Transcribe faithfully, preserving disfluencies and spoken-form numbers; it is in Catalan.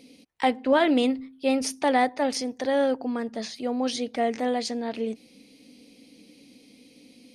Actualment hi ha instal·lat el Centre de Documentació Musical de la Generalitat.